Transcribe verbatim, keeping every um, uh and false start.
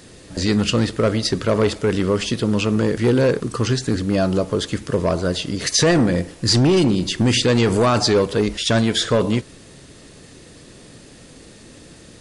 Zjednoczonej Prawicy, Prawa i Sprawiedliwości, to możemy wiele korzystnych zmian dla Polski wprowadzać i chcemy zmienić myślenie władzy o tej ścianie wschodniej.